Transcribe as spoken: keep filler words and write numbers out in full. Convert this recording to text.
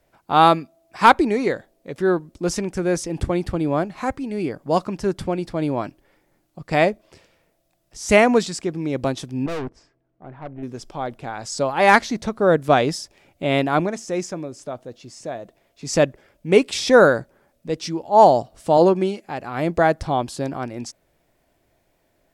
Um, Happy New Year. If you're listening to this in twenty twenty-one, Happy New Year. Welcome to twenty twenty-one. Okay? Sam was just giving me a bunch of notes on how to do this podcast. So I actually took her advice, and I'm going to say some of the stuff that she said. She said, make sure that you all follow me at I am Brad Thompson on Instagram.